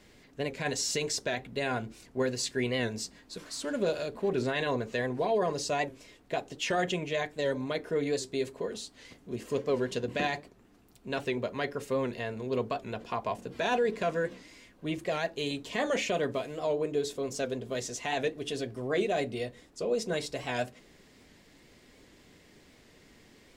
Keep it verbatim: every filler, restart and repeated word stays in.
Then it kind of sinks back down where the screen ends. So sort of a, a cool design element there. And while we're on the side, got the charging jack there, micro U S B, of course. We flip over to the back, nothing but microphone and the little button to pop off the battery cover. We've got a camera shutter button. All Windows Phone seven devices have it, which is a great idea. It's always nice to have.